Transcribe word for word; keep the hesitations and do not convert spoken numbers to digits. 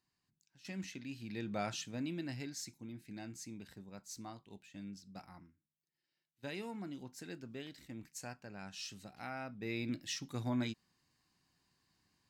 השם שלי הלל בש ואני מנהל סיכונים פיננסיים בחברת סמארט אופשנס בע"מ. והיום אני רוצה לדבר איתכם קצת על ההשוואה בין שוק ההון